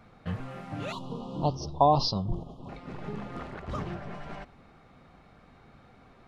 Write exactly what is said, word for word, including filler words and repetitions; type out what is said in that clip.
That's awesome.